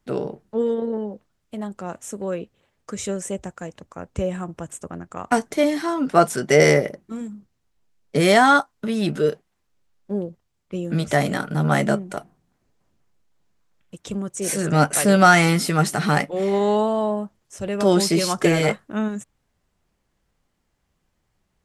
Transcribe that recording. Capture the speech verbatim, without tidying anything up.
と、おお。え、なんかすごいクッション性高いとか、低反発とかなんか。あ、低反発で、うん。エアウィーブおうって言うんでみたいすね。な名前うん。だった。え、気持ちいいですか、やっ数万、ぱり。数万円しました。はい。おお、それは投資高級して、枕だ。うん。